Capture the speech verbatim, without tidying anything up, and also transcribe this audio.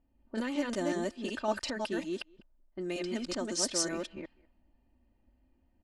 When I had done, he called Turkey and made him tell the story here.